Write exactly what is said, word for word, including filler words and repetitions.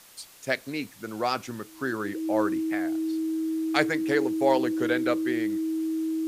technique than Roger McCreary already has. I think Caleb Farley could end up being